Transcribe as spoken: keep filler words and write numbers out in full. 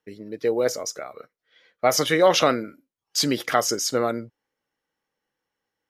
mit der U S-Ausgabe. Was natürlich auch schon ziemlich krass ist, wenn man